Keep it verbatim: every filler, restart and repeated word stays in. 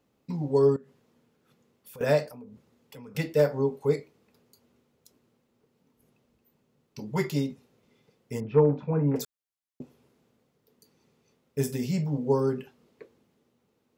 word for that. I'm, I'm gonna get that real quick. The wicked in Job twenty and is the Hebrew word